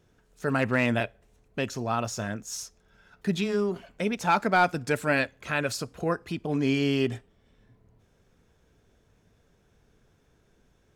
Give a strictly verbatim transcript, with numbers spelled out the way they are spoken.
For my brain, that makes a lot of sense. Could you maybe talk about the different kind of support people need